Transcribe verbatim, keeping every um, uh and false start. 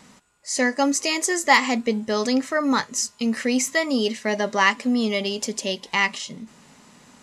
Circumstances that had been building for months increased the need for the Black community to take action.